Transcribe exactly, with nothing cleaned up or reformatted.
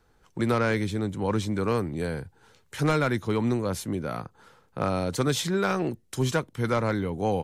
우리나라에 계시는 좀 어르신들은 예 편할 날이 거의 없는 것 같습니다. 아, 저는 신랑 도시락 배달하려고